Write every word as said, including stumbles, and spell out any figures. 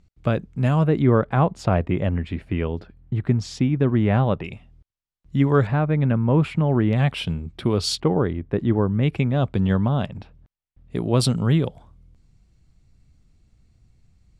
But now that you are outside the energy field, you can see the reality. You are having an emotional reaction to a story that you were making up in your mind. It wasn't real.